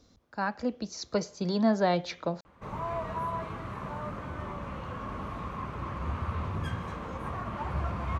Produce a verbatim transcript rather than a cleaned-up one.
как лепить из пластилина зайчиков.